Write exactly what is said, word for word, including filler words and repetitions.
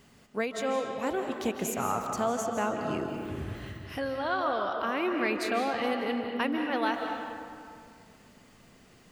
Rachel, why don't you kick us off? Tell us about you. Hello, I'm Rachel, and, and I'm in my last...